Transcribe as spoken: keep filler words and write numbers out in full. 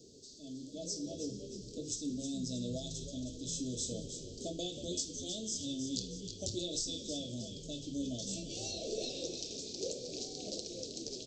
And we've got some other interesting bands on the roster coming up this year, so come back, bring some friends, and we hope you have a safe drive home. Thank you very much.